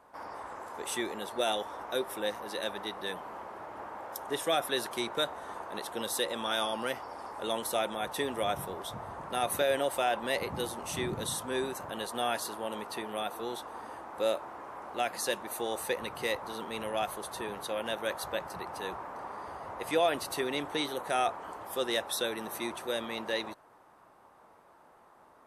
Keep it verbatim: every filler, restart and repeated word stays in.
but shooting as well, hopefully, as it ever did do. This rifle is a keeper, and it's going to sit in my armoury alongside my tuned rifles. Now, fair enough, I admit it doesn't shoot as smooth and as nice as one of my tuned rifles, but like I said before, fitting a kit doesn't mean a rifle's tuned, so I never expected it to. If you are into tuning, please look out for the episode in the future where me and Davey